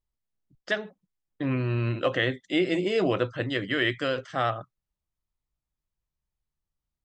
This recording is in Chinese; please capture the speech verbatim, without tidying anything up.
这样，嗯，OK，因因因为我的朋友又有一个他